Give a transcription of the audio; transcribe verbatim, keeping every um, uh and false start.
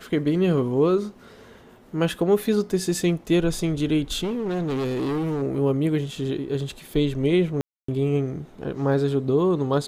Fiquei bem nervoso. Mas como eu fiz o T C C inteiro assim direitinho, né? Eu e um amigo, a gente, a gente que fez mesmo, ninguém mais ajudou, no máximo